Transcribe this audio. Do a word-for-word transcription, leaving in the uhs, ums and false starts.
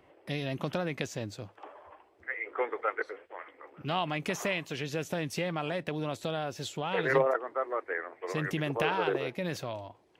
E l'ha incontrata in che senso? Eh, incontro tante persone. No, ma in che senso? Cioè, siete stati insieme a letto, hai avuto una storia sessuale? Eh, devo sent... raccontarlo a te, non so. Sentimentale, che ne so.